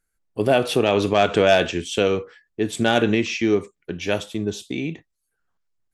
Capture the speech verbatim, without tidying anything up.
Well, that's what I was about to add you. So it's not an issue of adjusting the speed.